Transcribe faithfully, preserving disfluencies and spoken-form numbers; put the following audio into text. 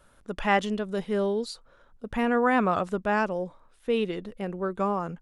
The pageant of the hills, the panorama of the battle, faded and were gone.